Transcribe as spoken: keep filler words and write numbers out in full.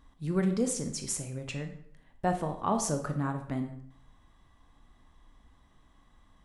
You were at a distance, you say, Richard. Bethel also could not have been.